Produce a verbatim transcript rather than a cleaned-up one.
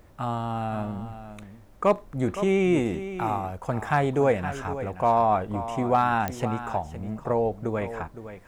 ก็อยู่ที่คนไข้ด้วยนะครับแล้วก็อยู่ที่ว่าชนิดของโรคด้วยครับ